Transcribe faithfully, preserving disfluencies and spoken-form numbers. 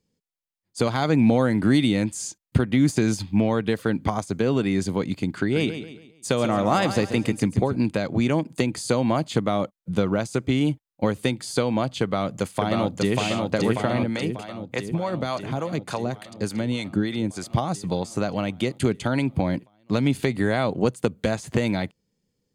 So having more ingredients produces more different possibilities of what you can create. So in our lives, I think it's important that we don't think so much about the recipe or think so much about the final about the dish final that dish, we're trying to make. It's more about how do I collect as many ingredients as possible so that when I get to a turning point, let me figure out what's the best thing I